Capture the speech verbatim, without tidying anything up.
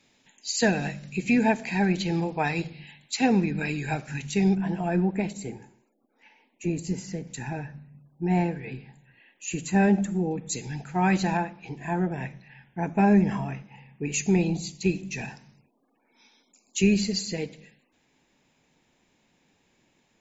Sir, if you have carried him away, tell me where you have put him, and I will get him. Jesus said to her, Mary. She turned towards him and cried out in Aramaic, Rabboni, which means teacher. Jesus said,